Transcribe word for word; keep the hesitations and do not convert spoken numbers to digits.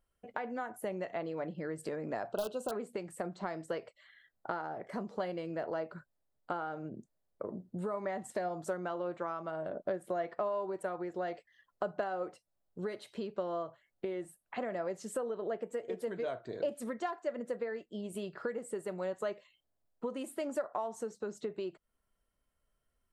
I'm not saying that anyone here is doing that, but I just always think sometimes like uh, complaining that like um, romance films or melodrama is like, oh, it's always like about rich people is, I don't know. It's just a little like it's a, it's, it's reductive. A, it's reductive and it's a very easy criticism when it's like, well, these things are also supposed to be